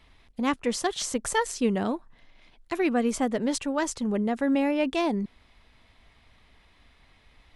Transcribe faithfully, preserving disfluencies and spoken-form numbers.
And after such success, you know, everybody said that Mister Weston would never marry again.